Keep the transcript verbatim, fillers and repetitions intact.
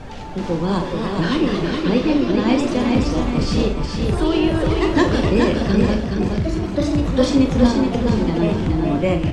ことはやはり大変大事じゃないですかし、そういう中で考え、私に今年に暮らしに暮らすみたいなので。